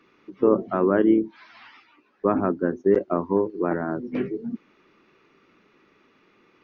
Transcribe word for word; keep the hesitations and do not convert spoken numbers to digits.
so abari bahagaze aho baraza